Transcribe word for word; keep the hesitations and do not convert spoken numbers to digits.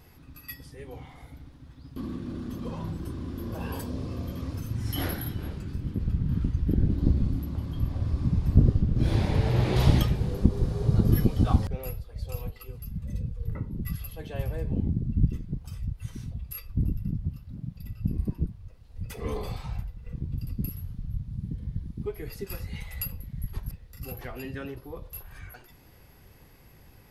C'est bon. J'arriverai, bon. Quoique, c'est passé. Bon, j'ai ramené le dernier poids.